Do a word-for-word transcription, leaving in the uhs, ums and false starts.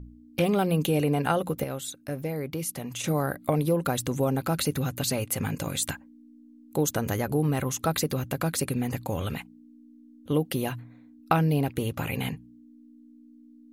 Englanninkielinen alkuteos A Very Distant Shore on julkaistu vuonna kaksituhattaseitsemäntoista. Kustantaja Gummerus kaksituhattakaksikymmentäkolme. Lukija Anniina Piiparinen.